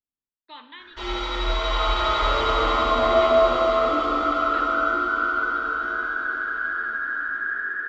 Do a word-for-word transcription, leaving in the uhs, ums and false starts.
ก่อนหน้านี้